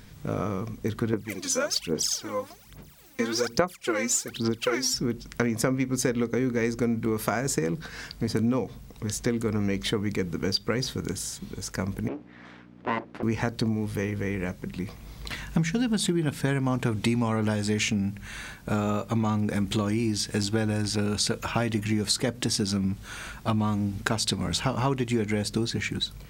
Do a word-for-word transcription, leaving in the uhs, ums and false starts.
Uh, it could have been disastrous. So it was a tough choice. It was a choice which, I mean, some people said, look, are you guys going to do a fire sale? We said, no, we're still going to make sure we get the best price for this, this company. We had to move very, very rapidly. I'm sure there must have been a fair amount of demoralization uh, among employees, as well as a high degree of skepticism among customers. How, how did you address those issues?